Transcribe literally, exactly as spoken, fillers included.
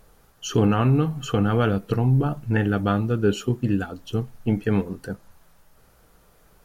Suo nonno suonava la tromba nella banda del suo villaggio in Piemonte.